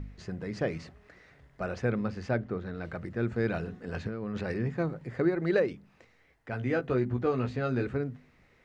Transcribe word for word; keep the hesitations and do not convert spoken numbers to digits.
sesenta y seis, para ser más exactos, en la capital federal, en la ciudad de Buenos Aires, es Javier Milei, candidato a diputado nacional del Frente